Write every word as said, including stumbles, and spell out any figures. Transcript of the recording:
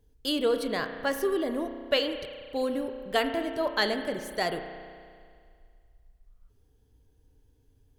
ఈ రోజున పశువులను పెయింట్, పూలు, గంటలతో అలంకరిస్తారు.